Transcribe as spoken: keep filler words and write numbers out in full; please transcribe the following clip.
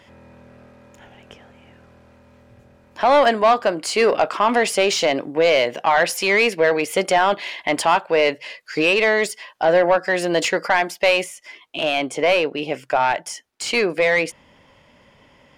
I'm gonna kill you. Hello and welcome to A Conversation With, our series where we sit down and talk with creators, other workers in the true crime space. And today we have got two very